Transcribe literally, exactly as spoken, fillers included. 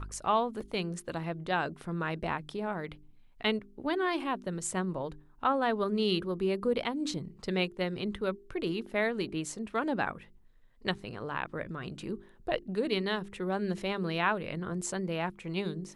box all the things that I have dug from my backyard, and when I have them assembled, all I will need will be a good engine to make them into a pretty, fairly decent runabout. Nothing elaborate, mind you, but good enough to run the family out in on Sunday afternoons.